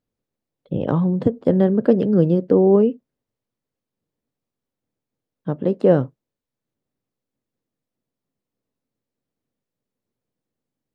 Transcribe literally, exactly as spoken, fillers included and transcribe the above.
Thì ông hông thích cho nên mới có những người như tui. Hợp lý chưa?